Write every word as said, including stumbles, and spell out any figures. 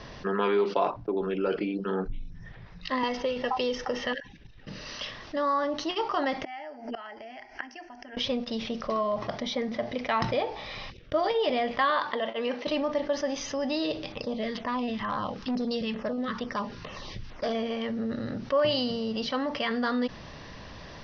non avevo fatto come il latino. Eh sì, capisco, sì. No, anch'io come te, uguale, anch'io ho fatto lo scientifico, ho fatto scienze applicate, poi in realtà, allora il mio primo percorso di studi in realtà era ingegneria informatica. Ehm, poi diciamo che andando